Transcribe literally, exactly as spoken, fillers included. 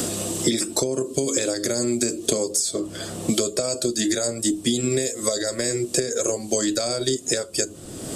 Il corpo era grande e tozzo, dotato di grandi pinne vagamente romboidali e appiattite.